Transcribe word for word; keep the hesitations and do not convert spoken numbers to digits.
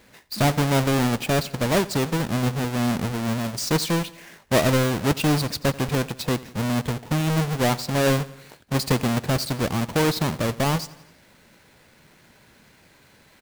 Stopping Mother in the chest with a lightsaber ended her reign over the United Sisters, while other witches expected her to take the mantle of Queen. Rossalo was taken into custody on Coruscant by Bast.